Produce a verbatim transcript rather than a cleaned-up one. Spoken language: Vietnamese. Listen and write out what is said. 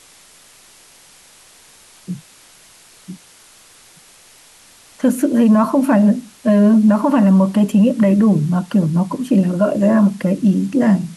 Thực sự thì nó không phải là, ừ, nó không phải là một cái thí nghiệm đầy đủ, mà kiểu nó cũng chỉ là gợi ra một cái ý là